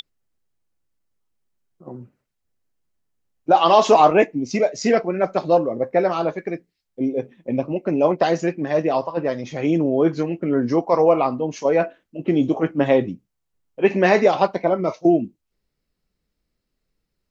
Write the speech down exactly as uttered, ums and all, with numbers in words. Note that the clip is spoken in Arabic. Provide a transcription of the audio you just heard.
لا انا اقصد على الريتم، سيبك سيبك من انك تحضر له، انا بتكلم على فكره ال- انك ممكن لو انت عايز ريتم هادي، اعتقد يعني شاهين وويجز ممكن الجوكر هو اللي عندهم شويه ممكن يدوك ريتم هادي، ريتم هادي او حتى كلام مفهوم.